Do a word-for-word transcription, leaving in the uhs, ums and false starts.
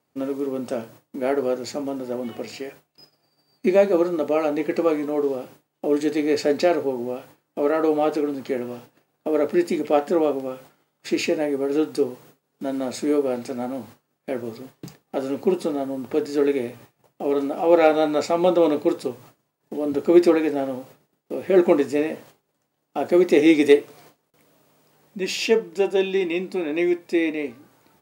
ನನಗಿರುವಂಥ ಗಾಢವಾದ ಸಂಬಂಧದ ಒಂದು ಪರಿಚಯ. ಹೀಗಾಗಿ ಅವರನ್ನು ಭಾಳ ನಿಕಟವಾಗಿ ನೋಡುವ, ಅವ್ರ ಜೊತೆಗೆ ಸಂಚಾರ ಹೋಗುವ, ಅವರಾಡುವ ಮಾತುಗಳನ್ನು ಕೇಳುವ, ಅವರ ಪ್ರೀತಿಗೆ ಪಾತ್ರವಾಗುವ ಶಿಷ್ಯನಾಗಿ ಬೆಳೆದದ್ದು ನನ್ನ ಸುಯೋಗ ಅಂತ ನಾನು ಹೇಳ್ಬೋದು. ಅದನ್ನು ಕುರಿತು ನಾನು ಒಂದು ಪದ್ಯದೊಳಗೆ ಅವರನ್ನು ಅವರ ನನ್ನ ಸಂಬಂಧವನ್ನು ಕುರಿತು ಒಂದು ಕವಿತೆಯೊಳಗೆ ನಾನು ಹೇಳ್ಕೊಂಡಿದ್ದೇನೆ. ಆ ಕವಿತೆ ಹೀಗಿದೆ. ನಿಶ್ಶಬ್ದದಲ್ಲಿ ನಿಂತು ನೆನೆಯುತ್ತೇನೆ,